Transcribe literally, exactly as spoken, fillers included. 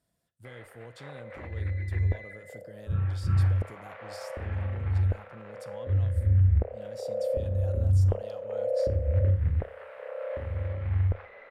very fortunate and probably took a lot of it for granted and just expected that was what was going to happen all the time. And I've, you know, since found out that that's not how it works.